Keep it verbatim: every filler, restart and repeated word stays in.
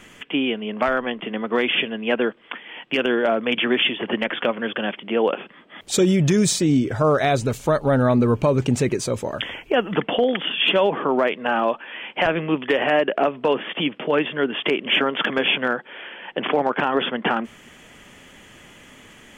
and the environment and immigration and the other the other uh, major issues that the next governor is going to have to deal with. So you do see her as the front runner on the Republican ticket so far? Yeah, the polls show her right now having moved ahead of both Steve Poizner, the state insurance commissioner, and former Congressman Tom